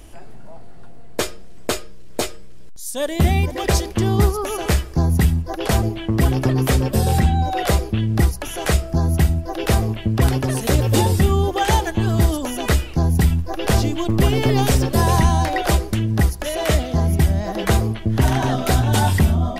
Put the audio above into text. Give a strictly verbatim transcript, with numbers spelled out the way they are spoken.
Said it ain't what you do.